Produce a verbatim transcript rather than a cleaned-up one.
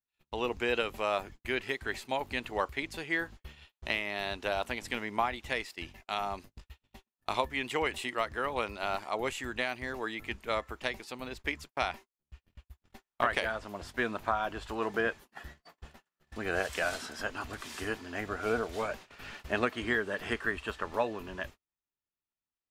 a little bit of uh, good hickory smoke into our pizza here, and uh, I think it's going to be mighty tasty. Um, I hope you enjoy it, Sheetrock Girl, and uh, I wish you were down here where you could uh, partake of some of this pizza pie. All okay. right, guys, I'm going to spin the pie just a little bit. Look at that, guys. Is that not looking good in the neighborhood or what? And looky here, that hickory is just a rolling in it.